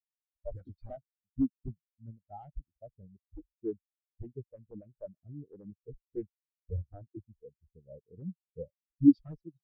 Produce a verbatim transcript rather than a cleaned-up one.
dass ja. du tatsächlich mit einem Rate, ich weiß nicht, mit fünfzehn fängt es dann so langsam an oder mit sechzehn, ja, dann ist es endlich soweit, oder? Ja. Ich weiß wirklich